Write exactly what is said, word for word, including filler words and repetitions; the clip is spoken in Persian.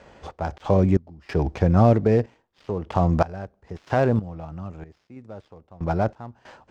صحبت‌های گوشه و کنار به سلطان ولد پسر مولانا رسید و سلطان ولد هم